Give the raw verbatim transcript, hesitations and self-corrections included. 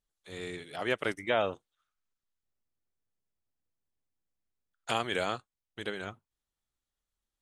Eh, había practicado. Ah, mira, mira, mira.